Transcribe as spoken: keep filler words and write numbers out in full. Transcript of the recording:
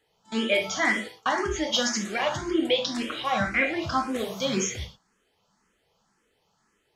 eight and ten, I would suggest gradually making it higher every couple of days.